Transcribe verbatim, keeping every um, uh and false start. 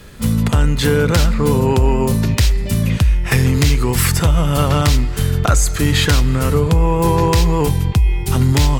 پنجره رو هی میگفتم از پیشم نرو، اما